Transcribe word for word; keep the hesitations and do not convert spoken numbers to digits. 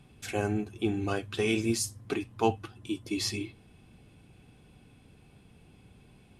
friend in my playlist Britpop et cetera.